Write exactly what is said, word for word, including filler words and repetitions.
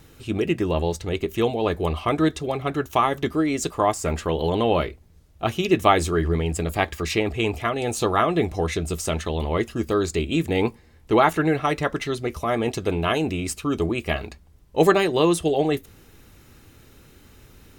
humidity levels to make it feel more like one hundred to one hundred five degrees across central Illinois. A heat advisory remains in effect for Champaign County and surrounding portions of central Illinois through Thursday evening, though afternoon high temperatures may climb into the nineties through the weekend. Overnight lows will only